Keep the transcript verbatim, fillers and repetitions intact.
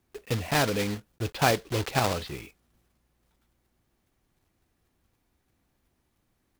inhabiting the type locality.